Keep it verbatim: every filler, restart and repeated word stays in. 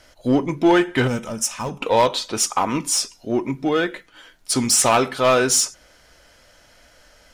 Rothenburg gehört als Hauptort des Amts Rothenburg zum Saalkreis